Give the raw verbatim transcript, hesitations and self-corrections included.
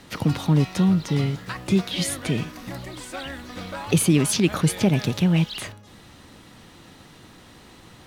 qu'on prend le temps de déguster. Essayez aussi les croustilles à la cacahuète.